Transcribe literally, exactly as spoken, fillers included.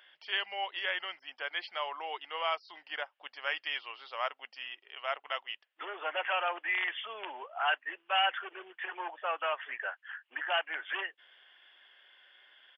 temo iya inonzi international law inovasungira kuti vaite izvozvo zvavari kuti vari kuda kuita. Ndozvandataura kuti isu hatibatwe nemutemo weku South Africa ndikati zve